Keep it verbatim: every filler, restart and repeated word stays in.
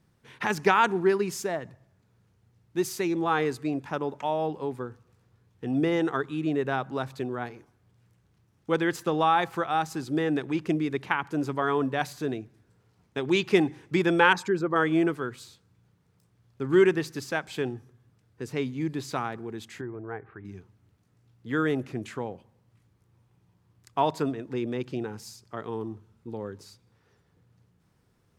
Has God really said? This same lie is being peddled all over, and men are eating it up left and right. Whether it's the lie for us as men that we can be the captains of our own destiny, that we can be the masters of our universe. The root of this deception is, hey, you decide what is true and right for you. You're in control. Ultimately making us our own lords.